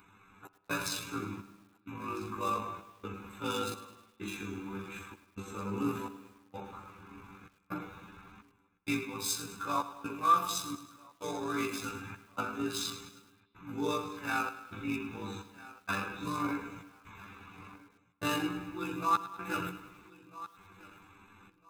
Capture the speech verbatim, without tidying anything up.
That's true. It was about the first issue, which was a little book. People have got lots of stories of how this worked out people's lives. And we'd like to